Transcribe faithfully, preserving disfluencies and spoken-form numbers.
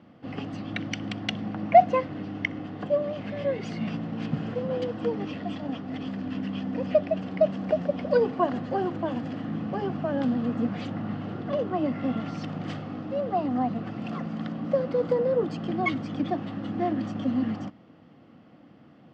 Катя, Катя, ты моя хорошая, ты моя девочка золотая. Катя, Катя, Катя, Катя, Катя. Ой, упала, ой, упала, ой, упала моя девочка. Ай, моя хорошая, ай, моя маленькая. Да, да, да, на ручки, на ручки, да, на ручки, на ручки.